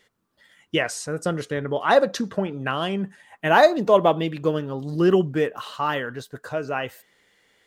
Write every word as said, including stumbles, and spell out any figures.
Yes, that's understandable. I have a two point nine, and I even thought about maybe going a little bit higher just because I